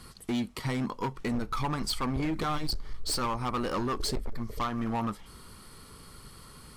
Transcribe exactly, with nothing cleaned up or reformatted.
he came up in the comments from you guys, so I'll have a little look, see if I can find me one of